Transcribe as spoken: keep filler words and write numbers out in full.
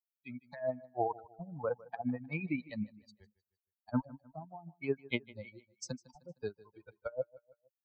in caring for the homeless and the needy in the district. And when someone is in need, Saint Tabitha's will be the first